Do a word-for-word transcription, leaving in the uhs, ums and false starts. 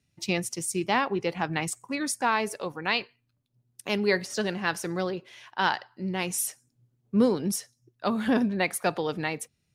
a chance to see that. We did have nice clear skies overnight, and we are still going to have some really uh, nice moons over the next couple of nights.